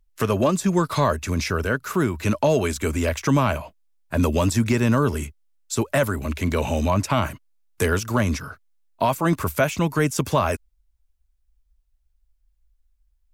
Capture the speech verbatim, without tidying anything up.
For the ones who work hard to ensure their crew can always go the extra mile, and the ones who get in early so everyone can go home on time, there's Grainger, offering professional-grade supplies